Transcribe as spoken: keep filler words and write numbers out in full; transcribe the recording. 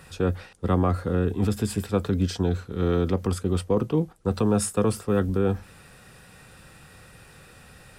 w ramach inwestycji strategicznych dla polskiego sportu. Natomiast starostwo jakby